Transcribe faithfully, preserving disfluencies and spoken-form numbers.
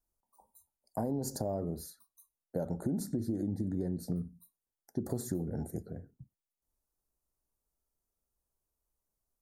Eines Tages werden künstliche Intelligenzen Depressionen entwickeln.